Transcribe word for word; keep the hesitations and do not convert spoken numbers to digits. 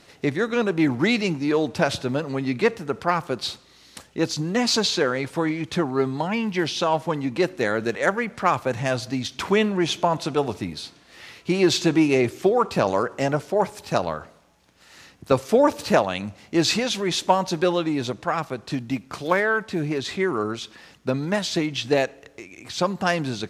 If you're going to be reading the Old Testament, when you get to the prophets, it's necessary for you to remind yourself when you get there that every prophet has these twin responsibilities. He is to be a foreteller and a forthteller. The forthtelling is his responsibility as a prophet to declare to his hearers the message that sometimes is a